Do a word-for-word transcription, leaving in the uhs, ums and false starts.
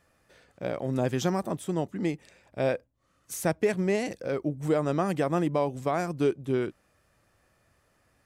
Euh, on n'avait jamais entendu ça non plus, mais euh, ça permet euh, au gouvernement, en gardant les bars ouverts, de... de